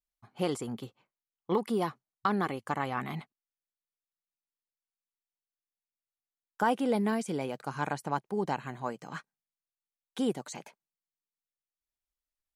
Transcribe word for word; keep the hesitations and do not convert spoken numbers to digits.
Helsinki. Lukija Anna-Riikka Rajanen. Kaikille naisille, jotka harrastavat puutarhanhoitoa. Kiitokset.